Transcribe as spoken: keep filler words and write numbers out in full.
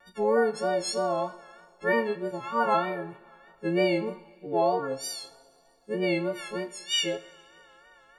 Boards I saw, loaded with a hot iron, the name Walrus, the name of Flint's ship.